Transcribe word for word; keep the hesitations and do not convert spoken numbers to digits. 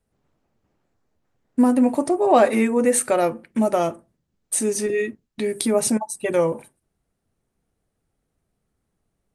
まあでも言葉は英語ですから、まだ通じる気はしますけど、